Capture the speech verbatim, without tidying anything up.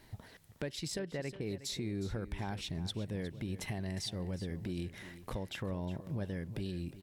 But she's so dedicated to her passions, whether it be tennis or whether it be cultural, whether it be